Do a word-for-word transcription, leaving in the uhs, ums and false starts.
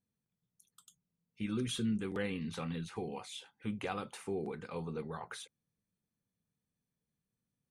He loosened the reins on his horse, who galloped forward over the rocks.